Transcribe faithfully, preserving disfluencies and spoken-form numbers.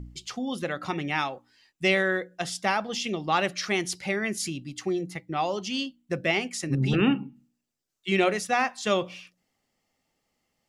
tools that are coming out, they're establishing a lot of transparency between technology, the banks, and the mm-hmm. people. Do you notice that? So